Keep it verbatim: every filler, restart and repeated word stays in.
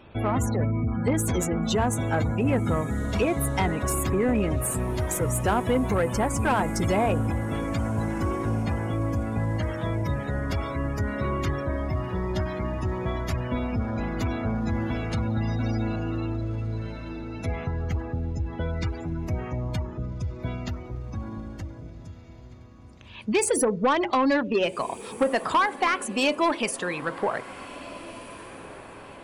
Foster, this isn't just a vehicle, it's an experience. So stop in for a test drive today. This is a one-owner vehicle with a Carfax Vehicle History Report.